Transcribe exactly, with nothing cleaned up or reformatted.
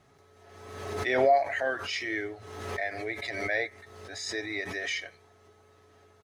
It won't hurt you, and we can make the city edition.